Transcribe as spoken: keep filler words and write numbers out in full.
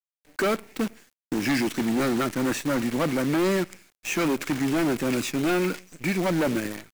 Cotte, juge au tribunal international du droit de la mer, sur le tribunal international du droit de la mer.